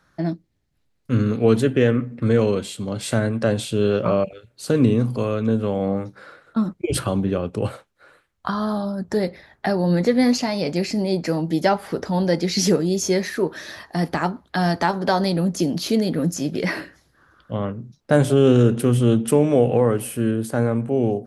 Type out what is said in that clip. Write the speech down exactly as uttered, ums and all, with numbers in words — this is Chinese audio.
嗯，嗯，我这边没有什么山，但是哦，呃，森林和那种嗯，牧场比较多。哦，对，哎，我们这边山也就是那种比较普通的，就是有一些树，呃，达呃达不到那种景区那种级别。嗯，但是就是周末偶尔去散散步，